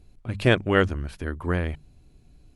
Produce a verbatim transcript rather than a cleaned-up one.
I can't wear them if they're gray.